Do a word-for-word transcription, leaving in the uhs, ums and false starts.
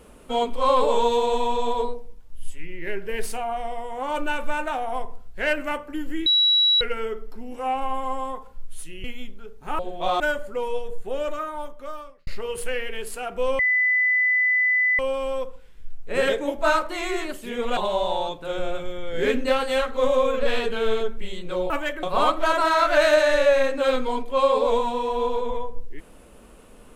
Si elle descend en avalant, elle va plus vite que le courant. Si à le flot, faudra encore chausser les sabots. Et pour partir sur la pente, une dernière coulée de pinot, avec le vent que la marée ne monte trop.